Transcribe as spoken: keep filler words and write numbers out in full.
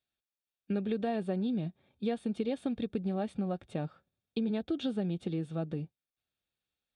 Наблюдая за ними, я с интересом приподнялась на локтях, и меня тут же заметили из воды.